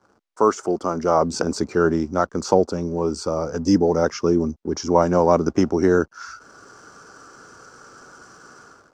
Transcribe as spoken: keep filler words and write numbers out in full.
first full-time jobs and security, not consulting, was uh, at Diebold, actually, when, which is why I know a lot of the people here.